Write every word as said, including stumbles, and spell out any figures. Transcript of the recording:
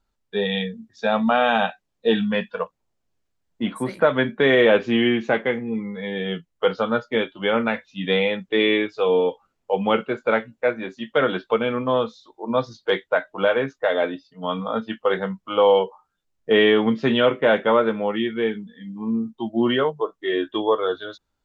de- se llama El Metro. Y Sí. justamente así sacan eh, personas que tuvieron accidentes o, o muertes trágicas y así, pero les ponen unos, unos espectaculares cagadísimos, ¿no? Así, por ejemplo, eh, un señor que acaba de morir en, en un tugurio porque tuvo relaciones